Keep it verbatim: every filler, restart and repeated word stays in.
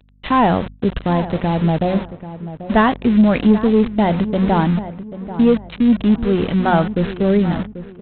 "Child," replied the godmother, "that is more easily said than done. He is too deeply in love with Florina."